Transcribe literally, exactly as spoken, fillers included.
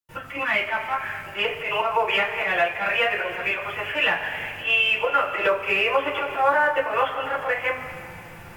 Última etapa de este nuevo viaje a la alcarria de don Camilo José Cela. Y bueno, de lo que hemos hecho hasta ahora, te podemos contar, por ejemplo,